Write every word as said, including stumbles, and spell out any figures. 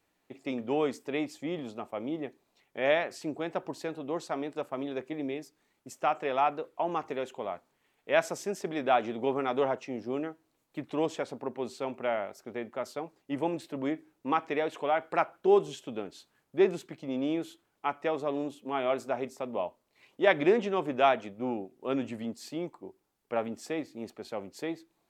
que tem dois, três filhos na família, é cinquenta por cento do orçamento da família daquele mês está atrelado ao material escolar. É essa sensibilidade do governador Ratinho Júnior que trouxe essa proposição para a Secretaria de Educação e vamos distribuir material escolar para todos os estudantes, desde os pequenininhos até os alunos maiores da rede estadual. E a grande novidade do ano de vinte e cinco para vinte e seis, em especial vinte e seis,